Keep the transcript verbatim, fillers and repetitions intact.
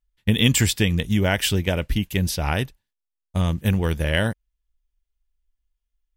and interesting that you actually got a peek inside um, and were there.